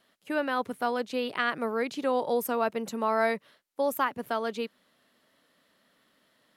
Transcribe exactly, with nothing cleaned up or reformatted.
Q M L Pathology at Maroochydore also open tomorrow. Foresight Pathology